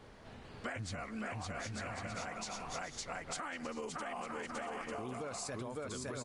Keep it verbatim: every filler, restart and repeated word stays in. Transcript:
Better, better, better. Time will move, time will move. Reverse set off.